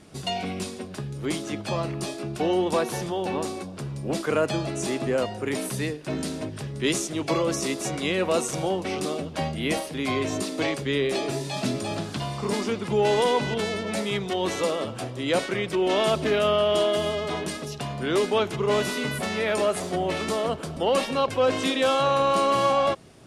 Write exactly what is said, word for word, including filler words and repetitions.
Выйди к парку полвосьмого, украду тебя при всех. Песню бросить невозможно, если есть припев. Кружит голову мимоза, я приду опять. Любовь бросить невозможно, можно потерять.